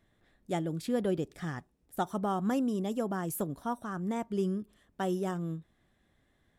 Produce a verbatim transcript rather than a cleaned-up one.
อย่าหลงเชื่อโดยเด็ดขาดสคบไม่มีนโยบายส่งข้อความแนบลิงก์ไปยัง